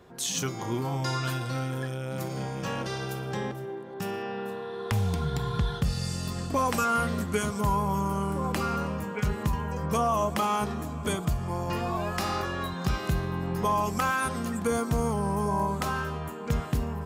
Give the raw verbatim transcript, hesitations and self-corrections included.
چگونه با من بمان، با من بمان، با من بمان،